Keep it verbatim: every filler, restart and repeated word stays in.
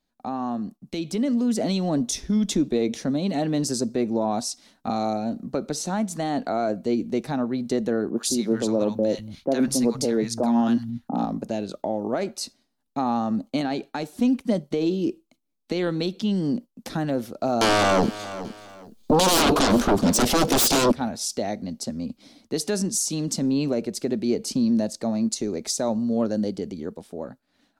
Um, they didn't lose anyone too, too big. Tremaine Edmonds is a big loss. Uh, but besides that, uh, they, they kind of redid their receivers, receivers a little, little bit. bit. Devin Singletary is gone, um, but that is all right. Um, and I, I think that they they are making kind of uh, mediocre improvements. I feel like they're still kind of stagnant to me. This doesn't seem to me like it's going to be a team that's going to excel more than they did the year before.